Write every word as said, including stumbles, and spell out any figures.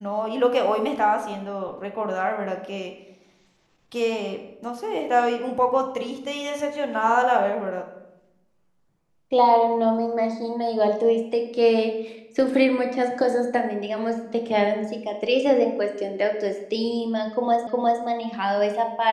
No, y lo que hoy me estaba haciendo recordar, ¿verdad? Que, que, no sé, estaba un poco triste y decepcionada a la vez, ¿verdad? Claro, no me imagino, igual tuviste que sufrir muchas cosas también, digamos, te quedaron cicatrices en cuestión de autoestima, ¿cómo has, cómo has manejado esa parte?